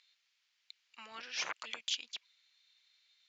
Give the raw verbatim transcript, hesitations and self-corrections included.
можешь включить